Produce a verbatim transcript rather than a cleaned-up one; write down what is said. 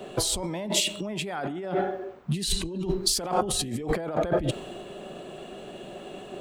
somente uma engenharia de estudo será possível. Eu quero até pedir